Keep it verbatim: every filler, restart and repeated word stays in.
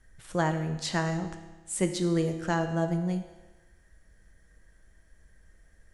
"Flattering child," said Julia Cloud lovingly.